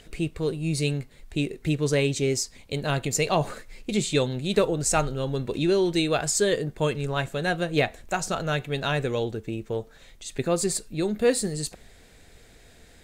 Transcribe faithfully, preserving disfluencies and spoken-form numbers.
people using pe people's ages in arguments, saying, oh, you're just young, you don't understand at the moment, but you will do at a certain point in your life whenever. Yeah, that's not an argument either, older people. Just because this young person is just